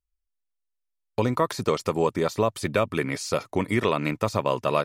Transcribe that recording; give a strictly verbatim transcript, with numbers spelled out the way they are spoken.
Olin kaksitoistavuotias lapsi Dublinissa, kun Irlannin tasavaltalaiset